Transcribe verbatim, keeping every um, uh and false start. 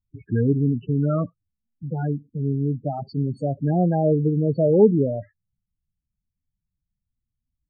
was good when it came out. Guys, I mean, you're doxing yourself now. Now everybody knows how old you are.